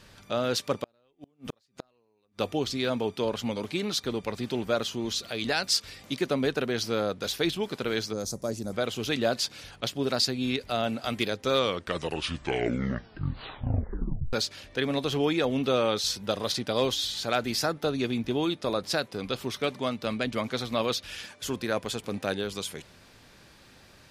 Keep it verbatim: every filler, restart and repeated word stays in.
Es prepara un recital de poesia amb autors menorquins que du per títol Versos aïllats i que també a través de, de Facebook, a través de la pàgina Versos aïllats, es podrà seguir en, en directe cada recital. Tenim nosaltres avui a un dels, dels recitadors. Serà dissabte, dia vint-i-vuit, a les set de Foscat, quan també en Joan Casasnoves sortirà per les pantalles del Facebook.